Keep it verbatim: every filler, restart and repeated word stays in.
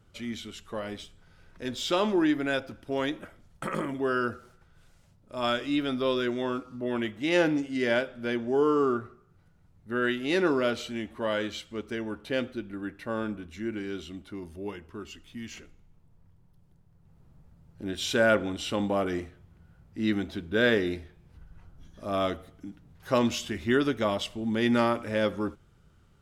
Jesus Christ. And some were even at the point where uh, even though they weren't born again yet, they were very interested in Christ, but they were tempted to return to Judaism to avoid persecution. And it's sad when somebody, even today, uh, comes to hear the gospel, may not have re-